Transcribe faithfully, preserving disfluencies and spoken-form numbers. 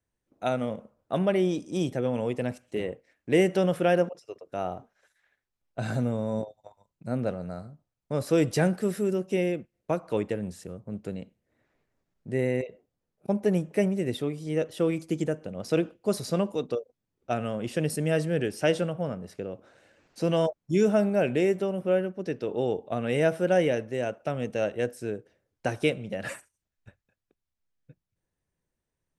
あの、あんまりいい食べ物置いてなくて、冷凍のフライドポテトとか、あの、なんだろうな、もうそういうジャンクフード系ばっか置いてあるんですよ、本当に。で、本当に一回見てて衝撃だ衝撃的だったのは、それこそその子とあの一緒に住み始める最初の方なんですけど、その夕飯が冷凍のフライドポテトをあのエアフライヤーで温めたやつだけみたいな。